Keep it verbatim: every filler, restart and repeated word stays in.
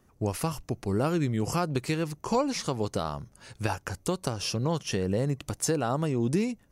הוא הפך פופולרי במיוחד בקרב כל שכבות העם, והכתות השונות שאליהן התפצל העם היהודי